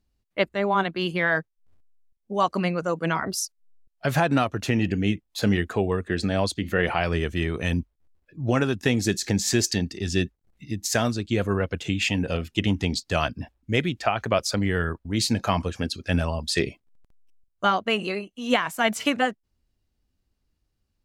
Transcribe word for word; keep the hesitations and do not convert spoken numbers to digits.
if they want to be here, welcoming with open arms. I've had an opportunity to meet some of your coworkers, and they all speak very highly of you. And one of the things that's consistent is it it sounds like you have a reputation of getting things done. Maybe talk about some of your recent accomplishments within L M C. Well, thank you. Yes, I'd say that